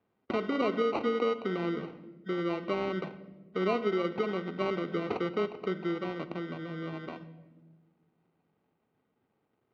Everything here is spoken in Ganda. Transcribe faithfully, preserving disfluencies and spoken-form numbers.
Kabira gy'esinga okumanya be Baganda era buli ajja mu Buganda gy'asooka okutegeera nga tannamanya ndala.